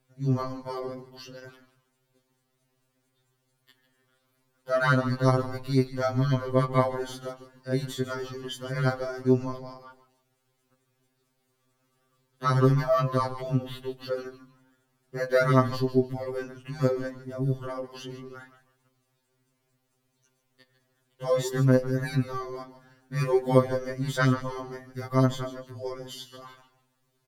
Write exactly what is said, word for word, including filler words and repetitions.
jumalanpalvelukseen. Tänään me tahdomme kiittää maamme vapaudesta ja itsenäisyydestä elävää Jumalaa. Tahdomme antaa tunnustuksen veteraanisukupolven työlle ja uhrauksille. Toistemme rinnalla me rukoilemme isänmaamme ja kansamme puolesta.